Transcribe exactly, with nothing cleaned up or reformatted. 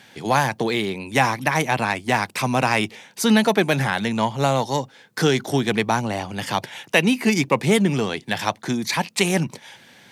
ว่าตัวเองอยากได้อะไรอยากทำอะไรซึ่งนั่นก็เป็นปัญหาหนึ่งเนาะแล้วเราก็เคยคุยกันไปบ้างแล้วนะครับแต่นี่คืออีกประเภทหนึ่งเลยนะครับคือชัดเจน